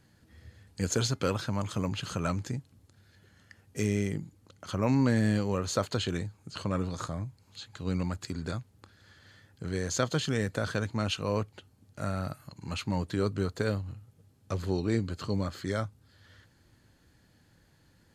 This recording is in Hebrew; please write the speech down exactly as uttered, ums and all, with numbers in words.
אני רוצה לספר לכם על חלום שחלמתי. החלום הוא על סבתא שלי, זיכרונה לברכה, שקוראים לו מטילדה. וסבתא שלי הייתה חלק מההשראות המשמעותיות ביותר עבורי בתחום האפייה.